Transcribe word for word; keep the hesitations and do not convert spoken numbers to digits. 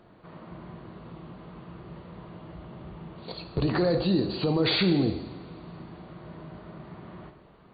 Прекрати, самошины!